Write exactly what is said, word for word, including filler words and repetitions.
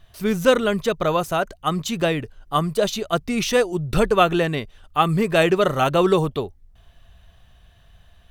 स्वित्झर्लंडच्या प्रवासात आमची गाईड आमच्याशी अतिशय उद्धट वागल्याने आम्ही गाईडवर रागावलो होतो.